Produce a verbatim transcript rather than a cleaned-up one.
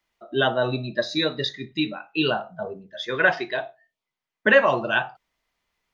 la delimitació descriptiva i la delimitació gràfica, prevaldrà